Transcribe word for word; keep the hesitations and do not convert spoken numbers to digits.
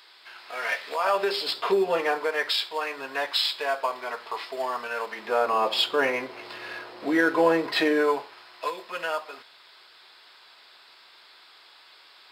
Alright, while this is cooling, I'm going to explain the next step I'm going to perform, and it'll be done off screen. We are going to open up